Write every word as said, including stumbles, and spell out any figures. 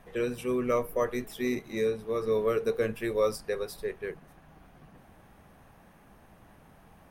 Hitler's rule of forty-three years was over; the country was devastated.